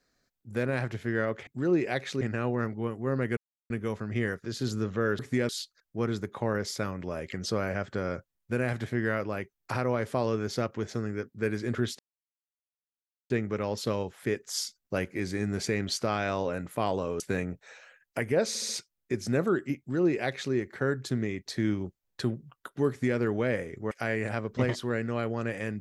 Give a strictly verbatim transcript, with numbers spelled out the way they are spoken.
then I have to figure out, okay, really actually now where I'm going, where am I going to go from here? If this is the verse, the what does the chorus sound like? And so I have to, then I have to figure out like, how do I follow this up with something that, that is interesting, but also fits, like is in the same style and follows thing. I guess it's never really actually occurred to me to, to work the other way, where I have a place where I know I want to end